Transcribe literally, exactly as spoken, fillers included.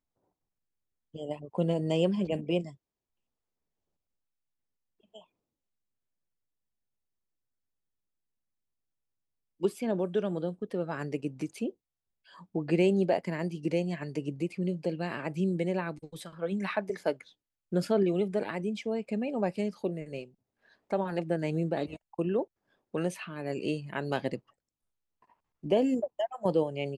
يا لهوي! كنا ننيّمها جنبنا. إيه ده؟ بُصّي، أنا برضه رمضان كنت بابقى عند جدتي، وجيراني بقى كان عندي جيراني عند جدتي، ونفضل بقى قاعدين بنلعب وسهرانين لحد الفجر، نصلّي ونفضل قاعدين شوية كمان وبعد كده ندخل ننام. طبعًا نفضل نايمين بقى اليوم كله، ونصحى على الإيه، على المغرب. ده ال ده رمضان يعني